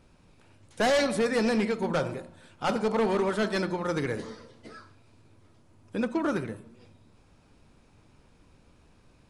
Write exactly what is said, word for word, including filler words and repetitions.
தயவு செய்து என்ன நிக்க கூப்பிடாதுங்க. அதுக்கப்புறம் ஒரு வருஷம் என்ன கூப்பிடுறது கிடையாது, என்ன கூப்பிடுறது கிடையாது.